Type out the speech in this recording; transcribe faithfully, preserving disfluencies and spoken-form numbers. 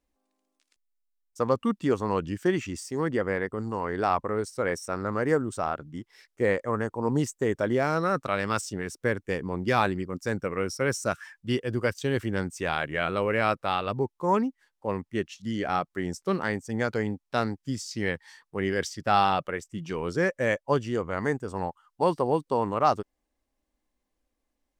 Salve a tutti, io sono oggi felicissimo di avere con noi la professoressa Anna Maria Lusardi, che è un'economista italiana tra le massime esperte mondiali, mi consente professoressa di educazione finanziaria, laureata alla Bocconi con un P H D a Princeton, ha insegnato in tantissime università prestigiose e oggi io veramente sono molto molto onorato